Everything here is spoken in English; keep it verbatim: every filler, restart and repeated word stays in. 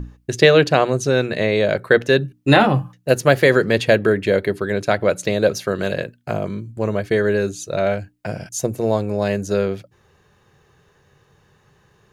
Is Taylor Tomlinson a uh, cryptid? No. That's my favorite Mitch Hedberg joke if we're going to talk about stand-ups for a minute. Um, one of my favorite is uh, uh, something along the lines of,